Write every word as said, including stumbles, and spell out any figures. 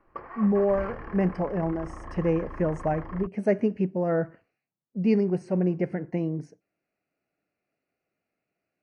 more mental illness today, it feels like, because I think people are dealing with so many different things.